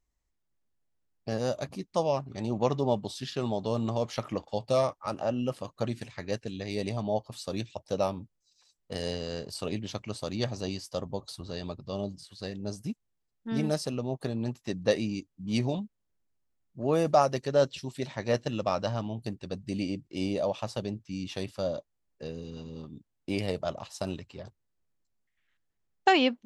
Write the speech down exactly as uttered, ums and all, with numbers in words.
آه، اكيد طبعا يعني. وبرضه ما تبصيش للموضوع ان هو بشكل قاطع، على الاقل فكري في الحاجات اللي هي ليها مواقف صريحه بتدعم آه، اسرائيل بشكل صريح، زي ستاربكس وزي ماكدونالدز وزي الناس دي. دي مم. الناس اللي ممكن ان انت تبدأي بيهم، وبعد كده تشوفي الحاجات اللي بعدها ممكن تبدلي ايه بايه، او حسب انت شايفة آه، ايه هيبقى الاحسن لك يعني. طيب